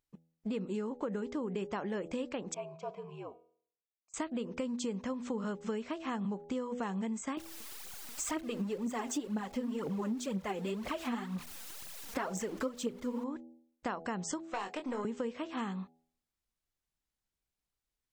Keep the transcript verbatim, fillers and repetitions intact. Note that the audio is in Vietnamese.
Điểm yếu của đối thủ để tạo lợi thế cạnh tranh cho thương hiệu. Xác định kênh truyền thông phù hợp với khách hàng mục tiêu và ngân sách. Xác định những giá trị mà thương hiệu muốn truyền tải đến khách hàng. Tạo dựng câu chuyện thu hút, tạo cảm xúc và kết nối với khách hàng.